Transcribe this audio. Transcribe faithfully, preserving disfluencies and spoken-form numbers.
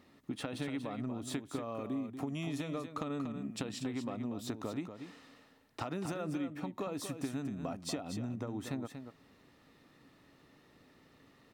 그 자신에게 맞는 옷 색깔이 본인이 생각하는 자신에게 맞는 옷 색깔이 다른 사람들이 평가했을 때는 맞지 않는다고 생각.